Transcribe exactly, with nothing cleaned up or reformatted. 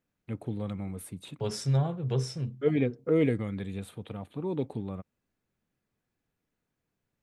kullanamaması için. Basın abi, basın. Öyle öyle göndereceğiz fotoğrafları, o da kullanamaz.